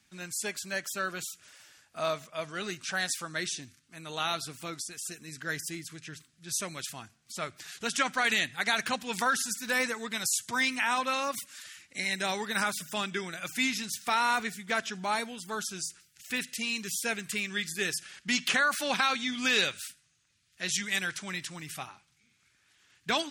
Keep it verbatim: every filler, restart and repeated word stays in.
And then six, next service of, of really transformation in the lives of folks that sit in these great seats, which are just so much fun. So let's jump right in. I got a couple of verses today that we're going to spring out of, and uh, we're going to have some fun doing it. Ephesians five, if you've got your Bibles, verses fifteen to seventeen reads this: be careful how you live as you enter twenty twenty-five. Don't